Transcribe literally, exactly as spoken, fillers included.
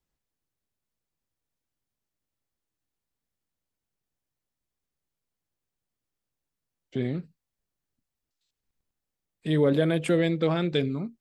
Sí. Igual ya han hecho eventos antes, ¿no?